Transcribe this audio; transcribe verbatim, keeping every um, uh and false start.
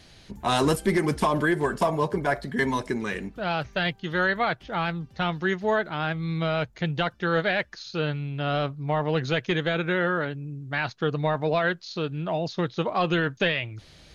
Uh, let's begin with Tom Brevoort. Tom, welcome back to Graymalkin Lane. Uh, thank you very much. I'm Tom Brevoort. I'm uh, conductor of X and uh, Marvel executive editor and master of the Marvel arts and all sorts of other things.